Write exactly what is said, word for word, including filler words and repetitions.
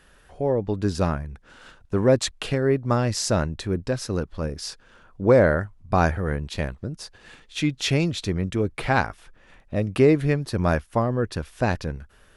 Horrible design. The wretch carried my son to a desolate place, where, by her enchantments, she changed him into a calf, and gave him to my farmer to fatten.